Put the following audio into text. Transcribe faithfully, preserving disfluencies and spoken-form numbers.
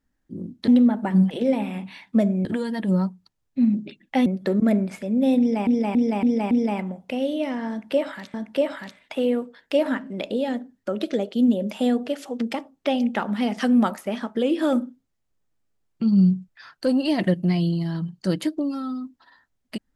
nhưng mà bạn nghĩ là mình đưa ra được. Ừ. Ê, tụi mình sẽ nên làm làm làm làm làm một cái ờ, kế hoạch ờ, kế hoạch theo kế hoạch để ờ, tổ chức lễ kỷ niệm theo cái phong cách trang trọng hay là thân mật sẽ hợp lý hơn. Ừ. Tôi nghĩ là đợt này ờ, tổ chức ờ,